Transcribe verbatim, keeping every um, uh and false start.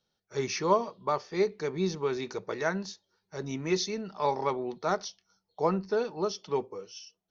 Això va fer que bisbes i capellans animessin als revoltats contra les tropes.